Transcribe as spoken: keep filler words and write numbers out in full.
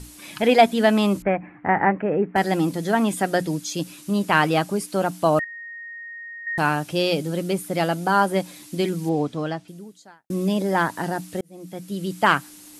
Relativamente eh, anche il Parlamento, Giovanni Sabatucci, in Italia questo rapporto che dovrebbe essere alla base del voto, la fiducia nella rappresentatività